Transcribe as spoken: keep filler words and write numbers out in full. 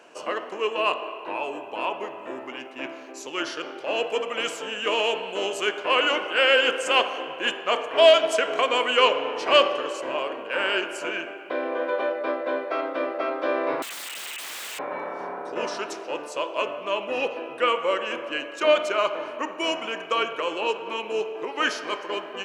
Проплыла, а у бабы бублики. Слышит топот близ ее, музыкою веется. Бить на фронте поновьем мчат красноармейцы. Кушать хочется одному, говорит ей тетя. Бублик дай голодному, вышь на фронт не